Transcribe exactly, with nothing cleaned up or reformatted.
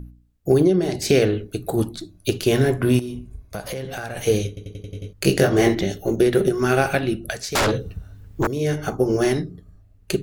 Unyeme achiel pikuch ikiena dwi pa L R A kikamente obedo imara alip achiel mia abung'wen